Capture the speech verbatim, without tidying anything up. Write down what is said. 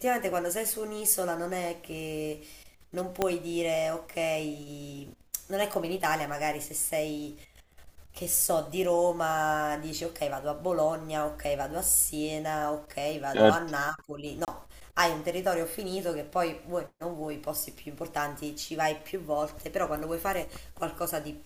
effettivamente quando sei su un'isola non è che non puoi dire ok, non è come in Italia, magari se sei, che so, di Roma, dici ok, vado a Bologna, ok, vado a Siena, ok, vado a Certo. Napoli. No, hai un territorio finito che poi vuoi o non vuoi, i posti più importanti ci vai più volte, però quando vuoi fare qualcosa di